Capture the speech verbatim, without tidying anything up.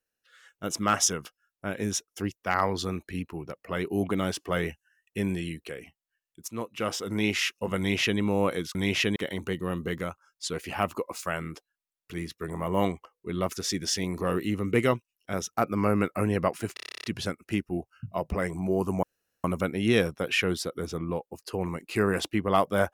That's massive. That is three thousand people that play organized play in the U K. It's not just a niche of a niche anymore. It's a niche and getting bigger and bigger. So if you have got a friend, please bring them along. We'd love to see the scene grow even bigger, as at the moment, only about fifty percent of people are playing more than one event a year. That shows that there's a lot of tournament curious people out there